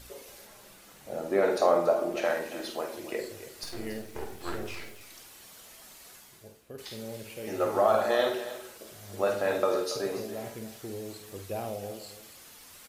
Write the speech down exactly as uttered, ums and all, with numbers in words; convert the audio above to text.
Um, the only time that will change is when you get to here. Bridge. First thing I want to show you in the right hand, left hand does its thing. Wrapping tools or dowels